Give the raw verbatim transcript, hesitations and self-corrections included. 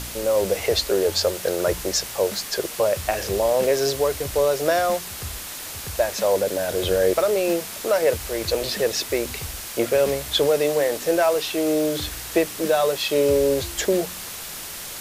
know the history of something like we're supposed to. But as long as it's working for us now, that's all that matters, right? But I mean, I'm not here to preach, I'm just here to speak. You feel me? So whether you're wearing ten dollar shoes, fifty dollar shoes, two